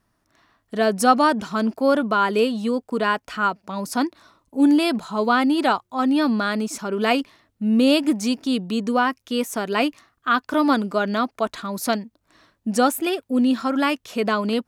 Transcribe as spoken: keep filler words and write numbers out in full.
र जब धनकोर बाले यो कुरा थाहा पाउँछन्, उनले भवानी र अन्य मानिसहरूलाई मेघजीकी विधवा केसरलाई आक्रमण गर्न पठाउँछन्, जसले उनीहरूलाई खेदाउने